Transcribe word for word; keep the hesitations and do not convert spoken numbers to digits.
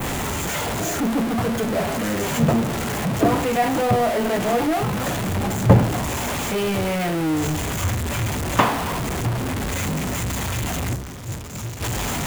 Estamos picando el repollo. Eh,